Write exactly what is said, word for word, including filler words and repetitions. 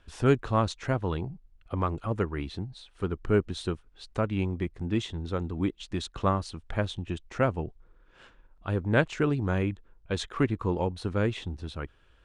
Third-class travelling, among other reasons, for the purpose of studying the conditions under which this class of passengers travel, I have naturally made as critical observations as I